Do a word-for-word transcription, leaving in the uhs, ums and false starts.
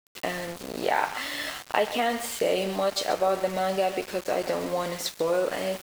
And yeah, I can't say much about the manga because I don't want to spoil anything.